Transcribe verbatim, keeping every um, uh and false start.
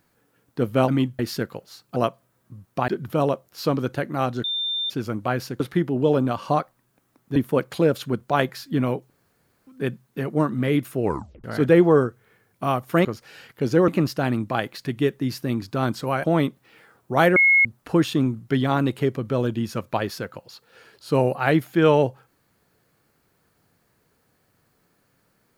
developing bicycles. By develop some of the technologies and bicycles. People willing to huck the foot cliffs with bikes, you know, it it weren't made for. Right. So they were uh, frankly because they were Frankensteining bikes to get these things done. So I point right around pushing beyond the capabilities of bicycles. So I feel